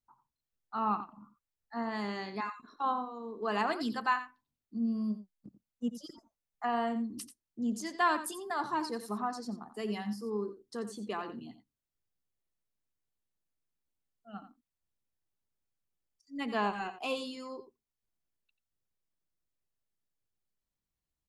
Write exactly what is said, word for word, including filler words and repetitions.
哦，呃，然后我来问你一个吧。嗯，你知，嗯、你知道金的化学符号是什么？在元素周期表里面，嗯，是那个 A U。